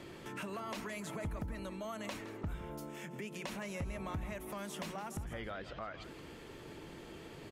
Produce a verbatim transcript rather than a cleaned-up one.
Alarm rings, wake up in the morning. Biggie playing in my headphones from last. Hey guys, alright.